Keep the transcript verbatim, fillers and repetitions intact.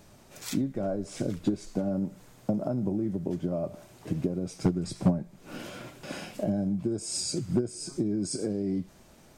You guys have just done an unbelievable job to get us to this point. And this this is a